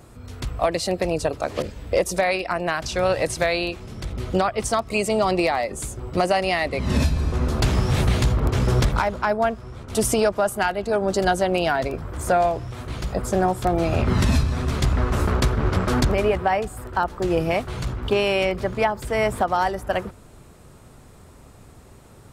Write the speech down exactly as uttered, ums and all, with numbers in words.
Audition पे नहीं चलता कोई. It's very unnatural, it's very not it's not pleasing on the eyes. मज़ा नहीं आया देखने. आई I want to see your personality और मुझे नज़र नहीं आ रही. So it's a know from me. मेरी एडवाइस आपको ये है कि जब भी आपसे सवाल इस तरह के